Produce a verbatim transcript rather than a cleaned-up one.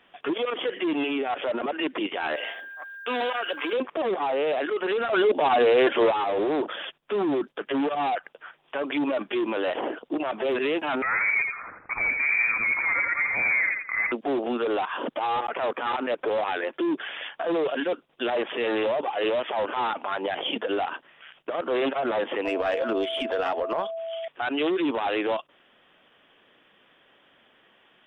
လူရောစစ်တီနေတာဆိုတော့နံပါတ်တစ်ပြကြတယ်သူကသတင်းပို့ပါတယ်အလူသတင်းတော့လုပ်ပါတယ်ဆိုတာကိုသူ့သူက document ပေးမလဲဥမာဘယ်သတင်းခံသူပို့ဘူးလားဒါထောက်ထားနဲ့ပြောရတယ်သူအဲ့လိုအလွတ် license ရောဗာရောဆောင်ထားပါညာရှိသလားတော့သတင်းထား license တွေပါအဲ့လိုရှိသလားပေါ့နော်ဒါမျိုးတွေပါလေတော့